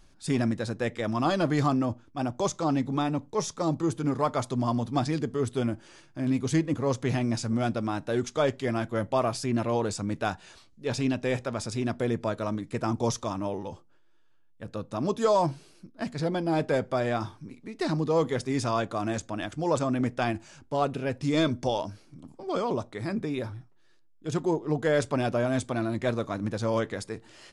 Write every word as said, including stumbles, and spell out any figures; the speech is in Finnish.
siinä, mitä se tekee. Mä oon aina vihannut, mä en ole koskaan, niin kuin, mä en ole koskaan pystynyt rakastumaan, mutta mä silti pystyn niin kuin Sidney Crosby hengessä myöntämään, että yksi kaikkien aikojen paras siinä roolissa, mitä, ja siinä tehtävässä, siinä pelipaikalla, ketä on koskaan ollut. Ja tota, mut joo, ehkä siellä mennään eteenpäin, ja mitenhän muuten oikeasti isä aikaan espanjaksi? Mulla se on nimittäin Padre Tiempo. Voi ollakin, en tiedä. Jos joku lukee espanjaa tai on espanjalainen, niin kertokaa, että mitä se on oikeasti.